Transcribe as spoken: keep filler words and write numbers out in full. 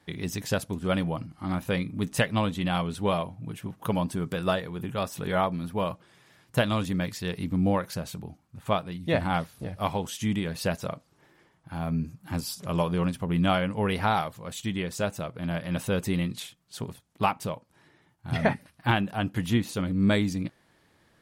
is accessible to anyone. And I think with technology now as well, which we'll come on to a bit later with regards to your album as well, technology makes it even more accessible. The fact that you yeah, can have yeah. a whole studio set up, um, as a lot of the audience probably know and already have, a studio set up in a in a thirteen inch sort of laptop, um, yeah. and and produce some amazing